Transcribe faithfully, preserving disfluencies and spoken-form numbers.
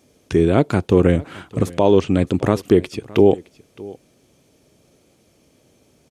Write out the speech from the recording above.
да, которые расположены на этом проспекте, то